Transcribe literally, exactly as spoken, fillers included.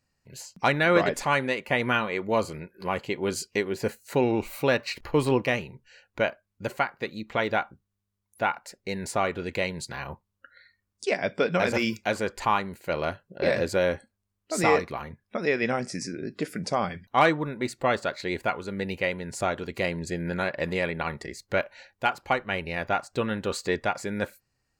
I know right. at the time that it came out, it wasn't like it was. It was a full-fledged puzzle game. But the fact that you play that that inside of the games now, yeah, but not as, the, a, as a time filler, yeah. uh, as a not sideline. The, not the early nineties, at a different time. I wouldn't be surprised actually if that was a mini game inside of the games in the in the early nineties. But that's Pipe Mania. That's done and dusted. That's in the